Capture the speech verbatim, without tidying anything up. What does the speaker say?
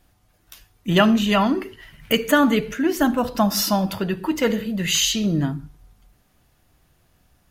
Liangjiang est un des plus importants centres de coutellerie de Chine.